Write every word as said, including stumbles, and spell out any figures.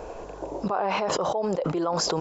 but I have a home that belongs to